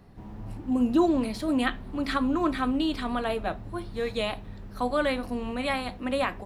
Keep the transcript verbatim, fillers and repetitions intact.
มึงยุ่งไงช่วงเนี้ยมึงทำนู่นทำนี่ทำอะไรแบบเฮ้ยเยอะแยะเขาก็เลยคงไม่ได้ไม่ได้อยาก